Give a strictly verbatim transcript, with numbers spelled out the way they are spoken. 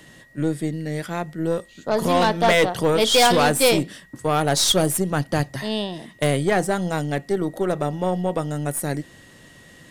le vénérable choisi grand maître choisi voilà choisi matata mm. eh yaza nganga te lokola ba momo banganga sali